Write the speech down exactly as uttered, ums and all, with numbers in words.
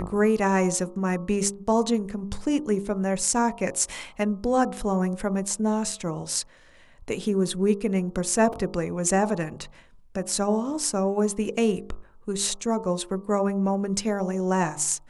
great eyes of my beast bulging completely from their sockets and blood flowing from its nostrils. That he was weakening perceptibly was evident, but so also was the ape, whose struggles were growing momentarily less.